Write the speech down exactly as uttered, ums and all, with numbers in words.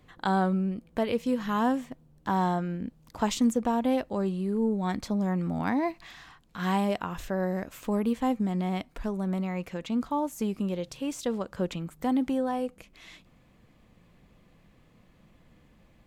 Um, but if you have um, questions about it or you want to learn more, I offer forty-five minute preliminary coaching calls so you can get a taste of what coaching's gonna be like.